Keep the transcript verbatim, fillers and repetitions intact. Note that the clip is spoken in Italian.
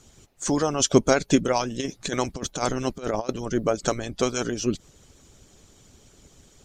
Furono scoperti brogli che non portarono però ad un ribaltamento del risultato.